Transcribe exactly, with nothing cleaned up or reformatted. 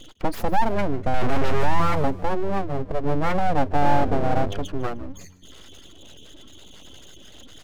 Posteriormente, demandó a Letonia del Tribunal Europeo de Derechos Humanos.